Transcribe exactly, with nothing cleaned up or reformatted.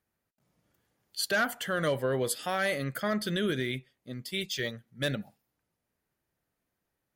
Staff turnover was high and continuity in teaching minimal.